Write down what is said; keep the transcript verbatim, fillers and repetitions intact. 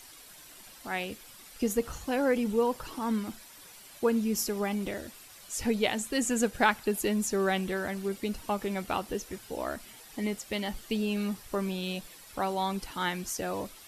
right? Because the clarity will come when you surrender. So yes, this is a practice in surrender, and we've been talking about this before, and it's been a theme for me for a long time. So